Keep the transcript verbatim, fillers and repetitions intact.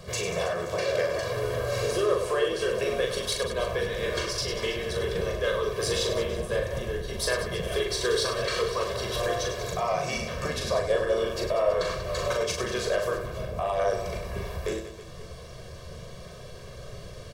team that Harvey played better. Is there a phrase or thing that keeps coming up in, in these team meetings or anything like that, or the position meetings that either keeps having to get fixed or something that Coach Levy keeps preaching? Uh, he preaches like every other t- uh, coach preaches effort. Uh, it,